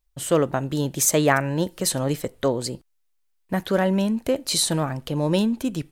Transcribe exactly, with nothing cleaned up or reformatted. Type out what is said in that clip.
solo bambini di sei anni che sono difettosi. Naturalmente ci sono anche momenti di